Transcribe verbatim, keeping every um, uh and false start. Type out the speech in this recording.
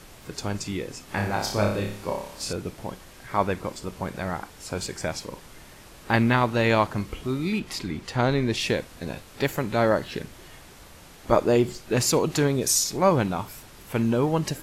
for twenty years, and that's where they've got to the point, how they've got to the point they're at, so successful. And now they are completely turning the ship in a different direction, but they've they're sort of doing it slow enough for no one to